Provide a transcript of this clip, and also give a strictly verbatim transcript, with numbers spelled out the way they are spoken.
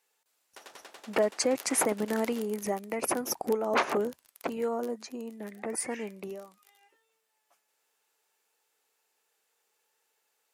The church seminary is Anderson School of Theology in Anderson, India.